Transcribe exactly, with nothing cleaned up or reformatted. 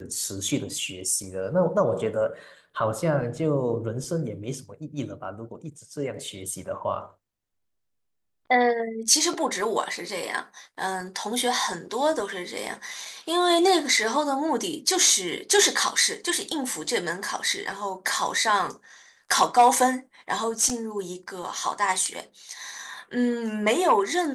持续的学习的。那那我觉得好像就人生也没什么意义了吧？如果一直这样学习的话。嗯，其实不止我是这样，嗯，同学很多都是这样，因为那个时候的目的就是就是考试，就是应付这门考试，然后考上，考高分，然后进入一个好大学。嗯，没有任